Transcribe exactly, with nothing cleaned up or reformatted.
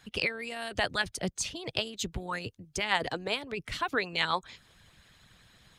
area that left a teenage boy dead. A man recovering now